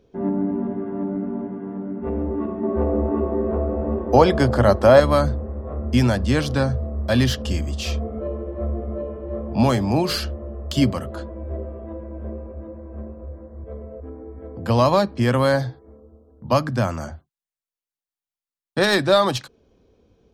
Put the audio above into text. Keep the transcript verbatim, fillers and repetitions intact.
Ольга Каратаева и Надежда Олешкевич. Мой муж – киборг. Глава первая. Богдана. «Эй, дамочка,